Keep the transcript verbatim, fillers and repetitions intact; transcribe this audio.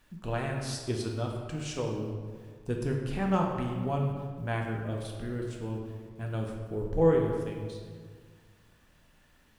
glance is enough to show that there cannot be one matter of spiritual and of corporeal things,